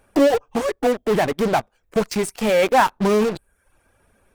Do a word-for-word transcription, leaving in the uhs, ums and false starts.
กูเฮ้ยกูกูอยากได้กินแบบพวกชีสเค้กอะมึง